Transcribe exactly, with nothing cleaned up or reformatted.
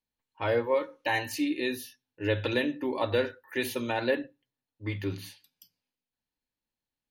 However, tansy is repellent to other chrysomeliid beetles.